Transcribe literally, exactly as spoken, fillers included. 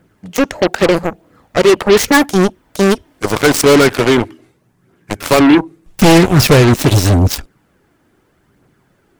जुट हो खड़े हो और ये घोषणा की कि אזרחי ישראל היקרים, התחלנו Dear Israeli citizens,